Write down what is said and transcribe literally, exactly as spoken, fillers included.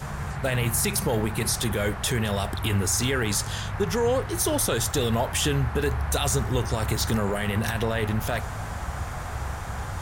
They need six more wickets to go two nil up in the series. The draw is also still an option, but it doesn't look like it's going to rain in Adelaide. In fact,